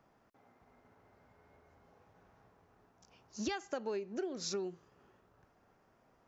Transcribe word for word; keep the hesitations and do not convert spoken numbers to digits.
Я с тобой дружу.